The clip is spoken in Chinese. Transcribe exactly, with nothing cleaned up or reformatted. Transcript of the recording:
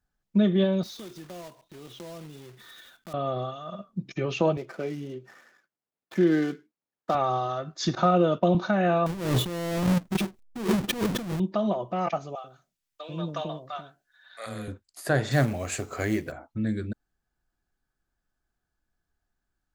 那边涉及到，比如说你，呃，比如说你可以去打其他的帮派啊，或者说就就就能当老大是吧？能不能当老大？呃，在线模式可以的，那个